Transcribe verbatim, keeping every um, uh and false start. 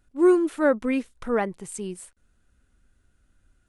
Room for a brief parenthesis.